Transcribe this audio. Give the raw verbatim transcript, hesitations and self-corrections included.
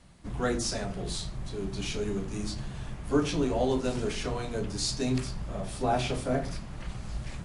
great samples to, to show you with these. Virtually all of them, they're showing a distinct uh, flash effect.